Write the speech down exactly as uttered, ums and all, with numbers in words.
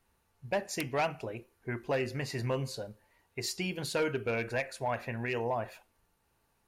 Betsy Brantley, who plays Missus Munson, is Steven Soderbergh's ex-wife in real life.